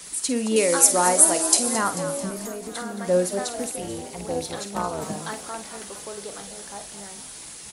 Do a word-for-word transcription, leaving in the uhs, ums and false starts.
Two years rise like two mountains midway between those which precede and those which follow them. I've gone to her before to get my hair cut, and I